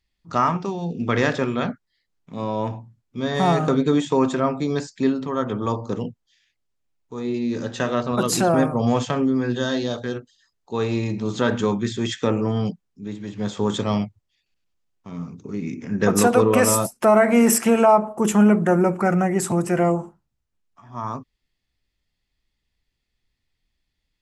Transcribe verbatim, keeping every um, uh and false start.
काम तो बढ़िया चल रहा है। अ, मैं कभी हाँ। कभी सोच रहा हूँ कि मैं स्किल थोड़ा डेवलप करूँ, कोई अच्छा खासा, मतलब अच्छा। इसमें प्रमोशन भी मिल जाए या फिर कोई दूसरा जॉब भी स्विच कर लूँ। बीच बीच में सोच रहा हूँ। हाँ, कोई अच्छा, तो डेवलपर किस वाला। तरह की स्किल आप कुछ मतलब डेवलप करने की सोच रहे हो? हाँ,